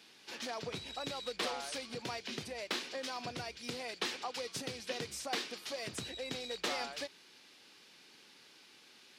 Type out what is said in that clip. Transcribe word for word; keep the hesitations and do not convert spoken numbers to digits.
Now wait, another dose, say you might be dead. And I'm a Nike head, I wear chains that excite the feds. It ain't a damn thing.